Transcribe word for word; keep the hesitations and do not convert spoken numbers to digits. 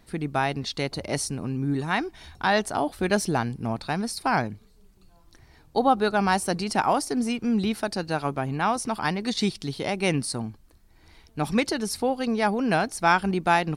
für die beiden Städte Essen und Mülheim als auch für das Land Nordrhein-Westfalen. Oberbürgermeister Dieter Aus dem Siepen lieferte darüber hinaus noch eine geschichtliche Ergänzung. Noch Mitte des vorigen Jahrhunderts waren die beiden